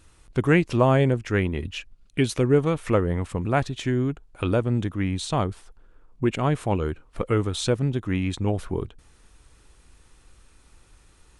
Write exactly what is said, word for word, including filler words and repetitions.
The great line of drainage is the river flowing from latitude eleven degrees south, which I followed for over seven degrees northward.